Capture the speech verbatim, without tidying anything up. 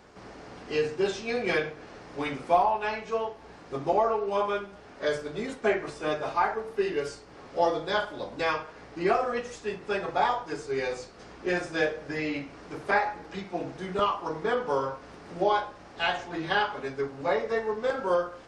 is this union between the fallen angel, the mortal woman, as the newspaper said, the hybrid fetus, or the Nephilim. Now, the other interesting thing about this is, is that the, the fact that people do not remember what actually happened. And the way they remember